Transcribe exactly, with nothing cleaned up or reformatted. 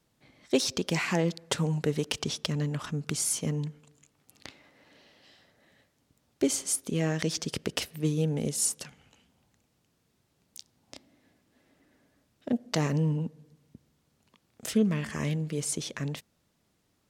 richtige Haltung beweg dich gerne noch ein bisschen, bis es dir richtig bequem ist. Und dann fühl mal rein, wie es sich anfühlt.